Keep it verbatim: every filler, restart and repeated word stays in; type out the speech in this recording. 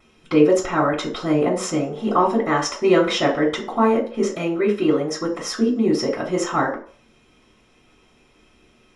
David's power to play and sing, he often asked the young shepherd to quiet his angry feelings with the sweet music of his harp.